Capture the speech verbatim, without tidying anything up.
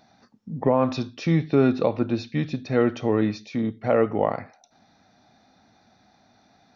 granted two-thirds of the disputed territories to Paraguay.